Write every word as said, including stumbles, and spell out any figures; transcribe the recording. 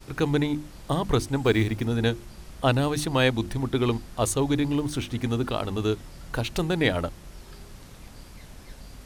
Company ആ പ്രശ്നം പരിഹരിക്കുന്നതിന് അനാവശ്യമായ ബുദ്ധിമുട്ടുകളും അസൗകര്യങ്ങളും സൃഷ്ടിക്കുന്നത് കാണുന്നത് കഷ്ടം തന്നെയാണ്.